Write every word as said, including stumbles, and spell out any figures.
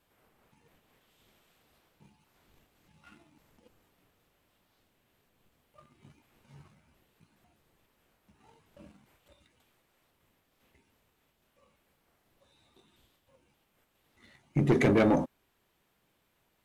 Intercambiamo